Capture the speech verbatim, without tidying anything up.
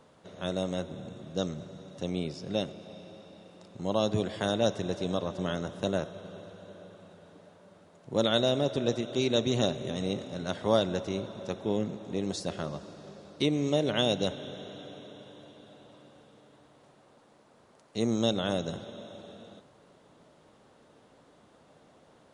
علامات دم تمييز، لا، مراده الحالات التي مرت معنا الثلاث. والعلامات التي قيل بها يعني الأحوال التي تكون للمستحاضة إما العادة إما العادة